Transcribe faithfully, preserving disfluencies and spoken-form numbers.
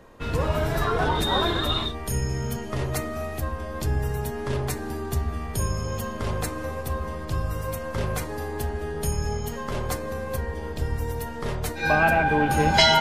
બહાર આ ઢોલ છે.